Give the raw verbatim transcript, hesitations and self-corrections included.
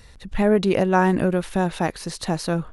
to parody a line out of Fairfax's Tasso.